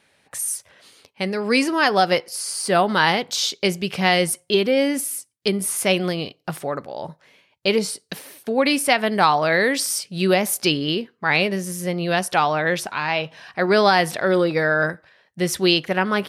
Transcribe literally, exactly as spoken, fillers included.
And the reason why I love it so much is because it is insanely affordable. It is forty-seven dollars U S D, right? This is in U S dollars. I I realized earlier this week that I'm like,